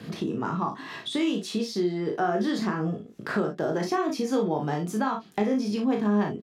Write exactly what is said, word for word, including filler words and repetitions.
题嘛哈，所以其实呃日常可得的，像其实我们知道癌症基金会它很